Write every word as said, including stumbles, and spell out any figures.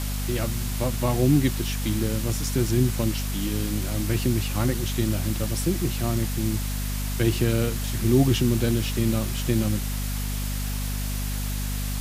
Ja, wa warum gibt es Spiele? Was ist der Sinn von Spielen? Ähm, welche Mechaniken stehen dahinter? Was sind Mechaniken? Welche psychologischen Modelle stehen da, stehen damit